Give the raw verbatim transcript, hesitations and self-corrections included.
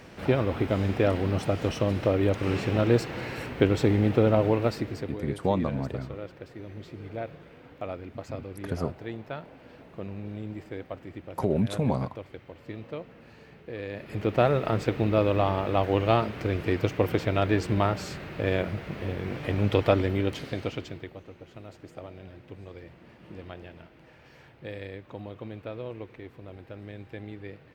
Kiitos huomioon, Maria. 그래서 그거 엄청 많아. En total han secundado la, la huelga treinta y dos profesionales más eh, en, en un total de mil ochocientas ochenta y cuatro personas que estaban en el turno de, de mañana. Eh, como he comentado, lo que fundamentalmente mide